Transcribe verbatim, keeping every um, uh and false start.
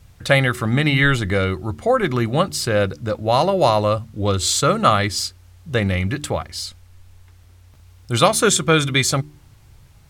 entertainer from many years ago reportedly once said that Walla Walla was so nice they named it twice. There's also supposed to be some